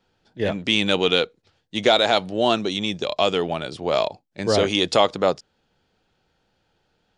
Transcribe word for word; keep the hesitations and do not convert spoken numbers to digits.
yeah. and being able to, you got to have one, but you need the other one as well. And right. so he had talked about